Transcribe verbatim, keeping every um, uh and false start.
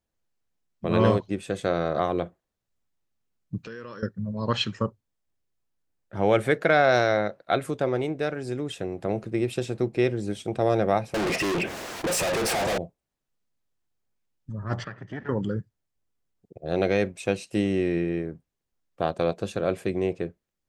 ولا ناوي اه. تجيب شاشة أعلى؟ انت ايه رأيك؟ انا ما اعرفش الفرق. هو الفكرة ألف وثمانين ده الريزولوشن، انت ممكن تجيب شاشة تو كيه ريزولوشن طبعا يبقى أحسن بكتير، بس هتدفع طبعا. هدفع كتير ولا ايه؟ يعني أنا جايب شاشتي بتاع تلتاشر ألف جنيه كده.